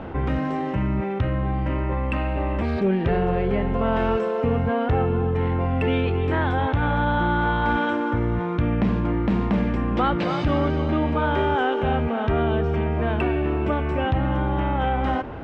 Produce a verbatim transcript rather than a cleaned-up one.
Sulayan magtunang di na magtutumaga.